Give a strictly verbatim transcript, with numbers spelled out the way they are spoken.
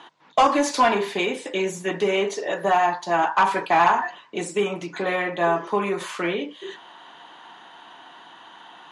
August twenty-fifth is the date that uh, Africa is being declared uh, polio-free.